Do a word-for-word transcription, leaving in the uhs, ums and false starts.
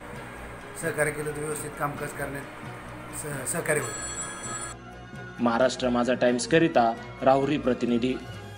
सहकार्य केलं तर व्यवस्थित कामकाज करण्यात सह सहकार्य होईल। महाराष्ट्र माझा टाइम्स करिता राहुरी प्रतिनिधी।